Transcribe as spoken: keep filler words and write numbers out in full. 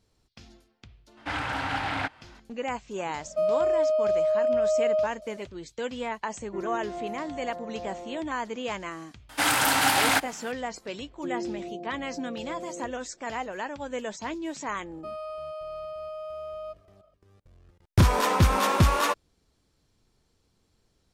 Gracias, Borras, por dejarnos ser parte de tu historia, aseguró al final de la publicación a Adriana. Estas son las películas mexicanas nominadas al Oscar a lo largo de los años. Han